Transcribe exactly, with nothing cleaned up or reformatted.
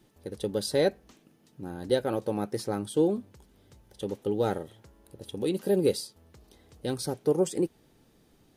Kita coba set. Nah, dia akan otomatis langsung. Kita coba keluar. Kita coba, ini keren guys. Yang satu rules ini